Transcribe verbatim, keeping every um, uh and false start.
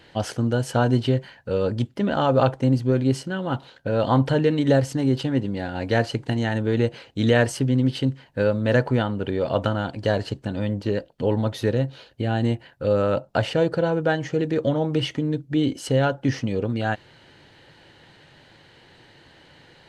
Aslında sadece e, gitti mi abi Akdeniz bölgesine ama e, Antalya'nın ilerisine geçemedim ya. Gerçekten yani böyle ilerisi benim için e, merak uyandırıyor. Adana gerçekten önce olmak üzere. Yani e, aşağı yukarı abi ben şöyle bir on on beş günlük bir seyahat düşünüyorum. Yani